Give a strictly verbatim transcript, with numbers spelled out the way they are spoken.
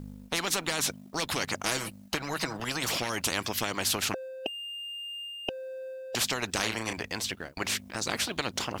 Hey, what's up, guys? Real quick, I've been working really hard to amplify my social. Just started diving into Instagram, which has actually been a ton of